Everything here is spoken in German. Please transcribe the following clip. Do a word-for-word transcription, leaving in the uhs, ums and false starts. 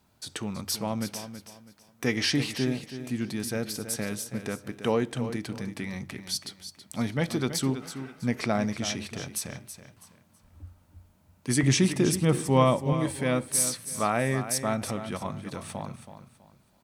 zu tun. Und zwar mit der Geschichte, die du dir selbst erzählst, mit der Bedeutung, die du den Dingen gibst. Und ich möchte dazu eine kleine Geschichte erzählen. Diese Geschichte ist mir vor ungefähr zwei, zweieinhalb Jahren widerfahren.